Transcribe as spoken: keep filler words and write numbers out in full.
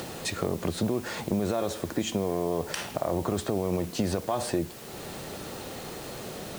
цих процедур. І ми зараз фактично використовуємо ті запаси,